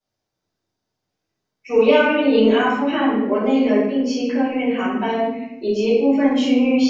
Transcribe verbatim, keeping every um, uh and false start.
主要运营阿富汗国内的定期客运航班以及部分区域线。